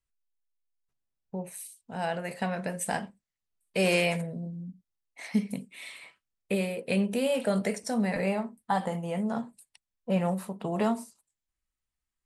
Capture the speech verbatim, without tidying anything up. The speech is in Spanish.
Uf, a ver, déjame pensar. Em, eh, ¿en qué contexto me veo atendiendo en un futuro?